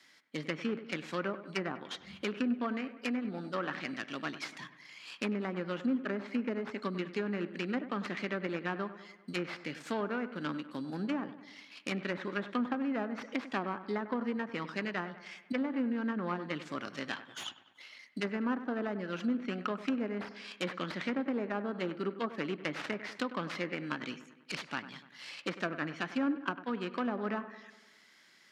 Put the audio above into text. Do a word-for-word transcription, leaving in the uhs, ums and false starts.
es decir, el Foro de Davos, el que impone en el mundo la agenda globalista. En el año dos mil tres, Figueres se convirtió en el primer consejero delegado de este Foro Económico Mundial. Entre sus responsabilidades estaba la coordinación general de la reunión anual del Foro de Davos. Desde marzo del año dos mil cinco, Figueres es consejero delegado del Grupo Felipe sexto con sede en Madrid, España. Esta organización apoya y colabora